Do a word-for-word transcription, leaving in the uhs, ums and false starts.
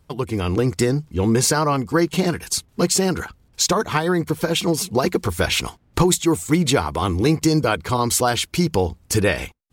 Looking on LinkedIn, you'll miss out on great candidates like Sandra. Start hiring professionals like a professional. Post your free job on linkedin dot com slash people today.